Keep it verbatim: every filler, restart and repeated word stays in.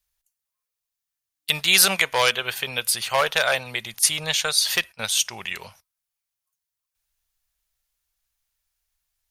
In diesem Gebäude befindet sich heute ein medizinisches Fitnessstudio.